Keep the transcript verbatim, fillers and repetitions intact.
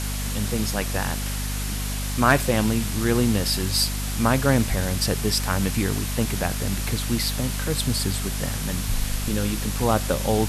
and things like that. My family really misses my grandparents at this time of year. We think about them because we spent Christmases with them, and you know, you can pull out the old